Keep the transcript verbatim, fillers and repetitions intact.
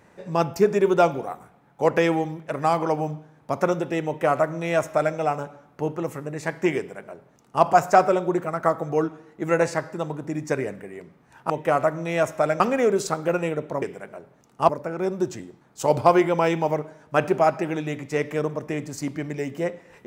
മധ്യ തിരുവിതാംകൂറാണ്. കോട്ടയവും എറണാകുളവും പത്തനംതിട്ടയും ഒക്കെ അടങ്ങിയ സ്ഥലങ്ങളാണ് പോപ്പുലർ ഫ്രണ്ടിൻ്റെ ശക്തി കേന്ദ്രങ്ങൾ. ആ പശ്ചാത്തലം കൂടി കണക്കാക്കുമ്പോൾ ഇവരുടെ ശക്തി നമുക്ക് തിരിച്ചറിയാൻ കഴിയും. ഒക്കെ അടങ്ങിയ സ്ഥലം അങ്ങനെ ഒരു സംഘടനയുടെ കേന്ദ്രങ്ങൾ ആ പ്രവർത്തകർ എന്ത് ചെയ്യും? സ്വാഭാവികമായും അവർ മറ്റ് പാർട്ടികളിലേക്ക് ചേക്കേറും, പ്രത്യേകിച്ച് സി പി എമ്മിലേക്ക്.